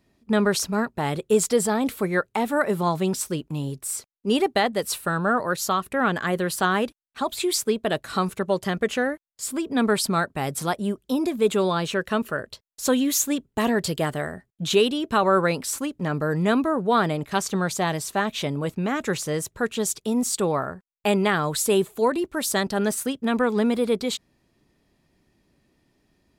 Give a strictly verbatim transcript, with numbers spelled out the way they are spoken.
Number Smart Bed is designed for your ever-evolving sleep needs. Need a bed that's firmer or softer on either side? Helps you sleep at a comfortable temperature? Sleep Number Smart Beds let you individualize your comfort, so you sleep better together. J D Power ranks Sleep Number number one in customer satisfaction with mattresses purchased in-store. And now, save forty percent on the Sleep Number limited edition.